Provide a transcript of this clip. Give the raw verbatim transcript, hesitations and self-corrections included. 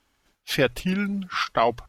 Fertilen Staub